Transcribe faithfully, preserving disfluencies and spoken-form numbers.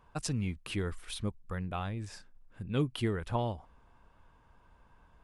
That's a new cure for smoke-burned eyes. No cure at all.